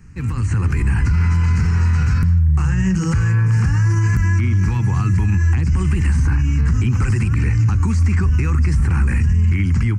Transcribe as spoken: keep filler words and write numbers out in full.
E valsa la pena. Il nuovo album Apple Venus, imprevedibile, acustico e orchestrale, il più